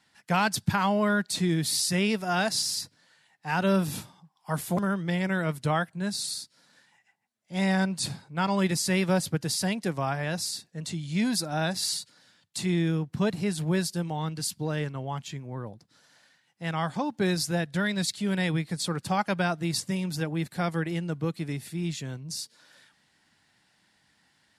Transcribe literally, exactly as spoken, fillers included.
God's power to save us out of our former manner of darkness, and not only to save us, but to sanctify us and to use us to put his wisdom on display in the watching world. And our hope is that during this Q and A, we could sort of talk about these themes that we've covered in the book of Ephesians.